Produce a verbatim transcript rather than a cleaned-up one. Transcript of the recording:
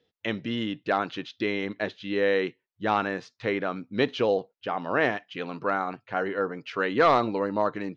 Embiid, Doncic, Dame, S G A, Giannis, Tatum, Mitchell, John Morant, Jaylen Brown, Kyrie Irving, Trae Young, Lauri Markkanen,